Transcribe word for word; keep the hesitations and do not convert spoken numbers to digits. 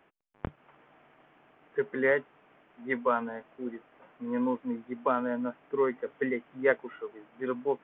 Ты, блядь, ебаная курица. Мне нужна ебаная настройка, блядь, Якушевой, Sberbox.